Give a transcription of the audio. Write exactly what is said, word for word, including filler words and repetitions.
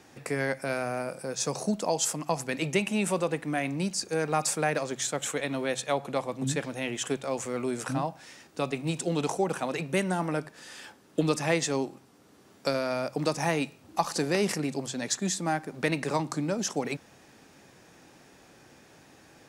ik er uh, zo goed als van af ben. Ik denk in ieder geval dat ik mij niet uh, laat verleiden... als ik straks voor N O S elke dag wat moet zeggen met Henry Schut over Louis van Gaal... dat ik niet onder de gordel ga. Want ik ben namelijk, omdat hij zo... Uh, omdat hij achterwege liet om zijn excuus te maken... ben ik rancuneus geworden. Ik